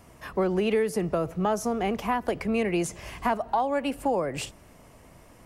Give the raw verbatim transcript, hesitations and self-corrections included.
where leaders in both Muslim and Catholic communities have already forged